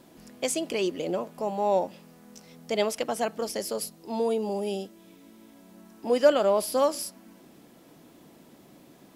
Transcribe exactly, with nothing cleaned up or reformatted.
Es increíble, ¿no? Cómo tenemos que pasar procesos muy, muy, muy dolorosos,